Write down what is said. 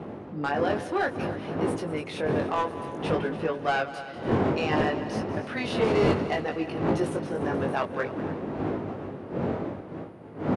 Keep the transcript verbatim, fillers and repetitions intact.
My life's work is to make sure that all children feel loved and appreciated, and that we can discipline them without breaking them.